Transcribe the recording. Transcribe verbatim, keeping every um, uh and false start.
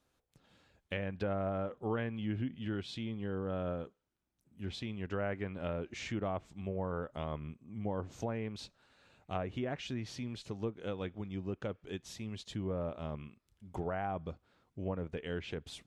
And uh, Ren, you you're seeing your uh, you're seeing your dragon uh, shoot off more um, more flames. Uh, he actually seems to look uh, like when you look up, it seems to uh, um, grab one of the airships